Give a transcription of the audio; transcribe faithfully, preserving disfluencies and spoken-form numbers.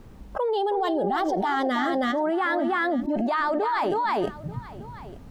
พรุ่งนี้มันวันหยุดราชการนะรู้หรือยังยังหยุดยาวด้วย